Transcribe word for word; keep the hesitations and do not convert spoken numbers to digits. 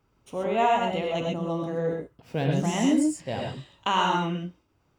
Euphoria, and they're like no longer friends. friends. Yeah. Um,